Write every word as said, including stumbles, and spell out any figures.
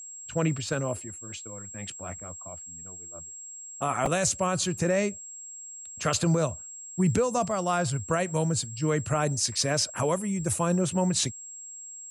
twenty percent off your first order. Thanks, Blackout Coffee. You know we love you. Uh, our last sponsor today, Trust and Will. We build up our lives with bright moments of joy, pride, and success. However you define those moments,